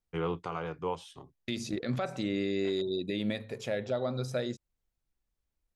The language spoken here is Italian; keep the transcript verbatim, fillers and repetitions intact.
Aveva tutta l'aria addosso. Sì, sì, e infatti devi mettere, cioè già quando stai